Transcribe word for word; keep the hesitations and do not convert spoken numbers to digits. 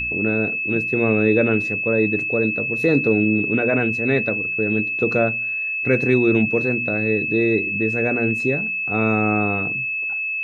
una, un estimado de ganancia por ahí del cuarenta por ciento, un- una ganancia neta, porque obviamente toca retribuir un porcentaje de, de esa ganancia a,